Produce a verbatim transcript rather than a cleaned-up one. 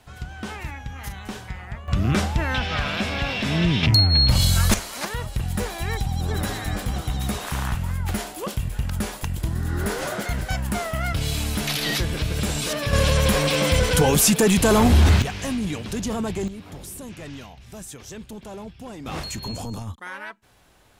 Toi aussi t'as du talent? Il y a un million de dirhams à gagner pour cinq gagnants. Va sur j'aime ton talent point m a. Tu comprendras.